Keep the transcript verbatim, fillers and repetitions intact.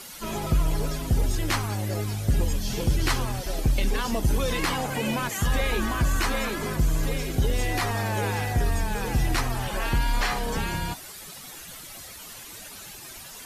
And I'ma put it on for my state, my state. Yeah.